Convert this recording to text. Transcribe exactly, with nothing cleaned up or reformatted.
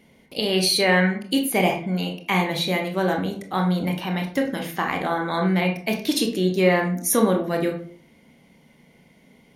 És um, itt szeretnék elmesélni valamit, ami nekem egy tök nagy fájdalmam, meg egy kicsit így um, szomorú vagyok.